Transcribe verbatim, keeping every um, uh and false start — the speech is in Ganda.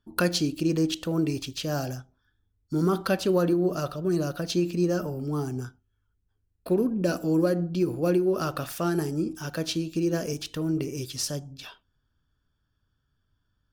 kakiikirira ekitonde ekikyala. Mu makkati waliwo akabonero akakiikirira omwana. Ku ludda olwa ddyo waliwo akafaananyi akakiikirira ekitonde ekisajja.